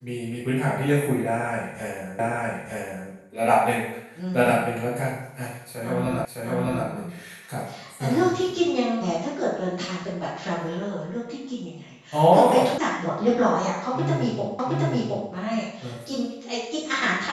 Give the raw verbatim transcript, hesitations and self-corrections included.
มีมีพื้นฐานที่จะคุยได้เออได้เออระดับหนึ่งอืระดับหนึ่งแล้วกันอ่ะใช้คำว่าระดับใช้คำว่าระดับหนึ่งครับแต่เลือกที่กินยังไงถ้าเกิดเดินทางเป็นแบบ traveler เลือกที่กินยังไงอ๋อคือไปทุกอย่างหมดเรียบร้อยอ่ะเขาก็จะมีบกเขาก็จะมีบกมาให้กินไอ้กินอาหาร